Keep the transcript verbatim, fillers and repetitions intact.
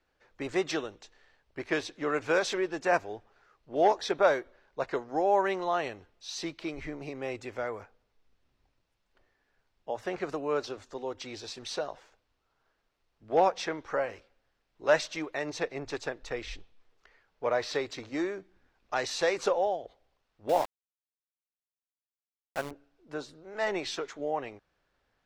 Be vigilant, because your adversary the devil walks about like a roaring lion, seeking whom he may devour. Or think of the words of the Lord Jesus himself. Watch and pray, lest you enter into temptation. What I say to you, I say to all. Watch. And there's many such warnings.